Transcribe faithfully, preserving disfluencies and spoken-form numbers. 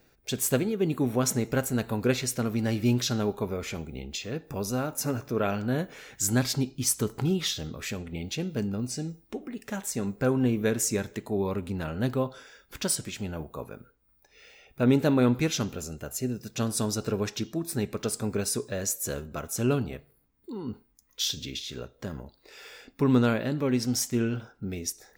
Przedstawienie wyników własnej pracy na kongresie stanowi największe naukowe osiągnięcie, poza, co naturalne, znacznie istotniejszym osiągnięciem będącym publikacją pełnej wersji artykułu oryginalnego w czasopiśmie naukowym. Pamiętam moją pierwszą prezentację dotyczącą zatorowości płucnej podczas kongresu E S C w Barcelonie. Hmm, trzydzieści lat temu. Pulmonary embolism still missed